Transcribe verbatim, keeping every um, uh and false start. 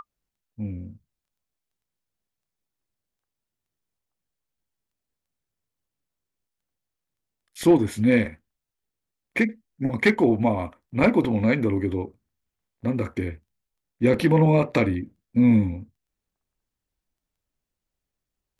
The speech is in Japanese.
うん。そうですね。け、まあ、結構、まあ、ないこともないんだろうけど、なんだっけ。焼き物があったり、うん。